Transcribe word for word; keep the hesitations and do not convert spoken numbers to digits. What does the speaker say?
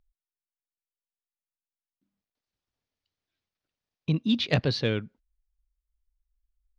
In each episode,